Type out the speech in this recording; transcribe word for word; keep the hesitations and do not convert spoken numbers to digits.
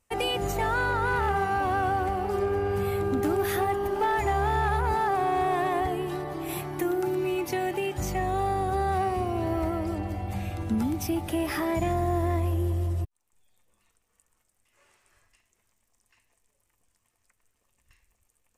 নিজেকে হারাই।